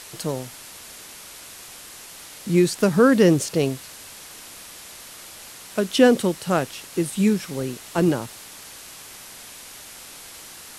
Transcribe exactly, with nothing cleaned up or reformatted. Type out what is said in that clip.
Use the herd instinct. A gentle touch is usually enough.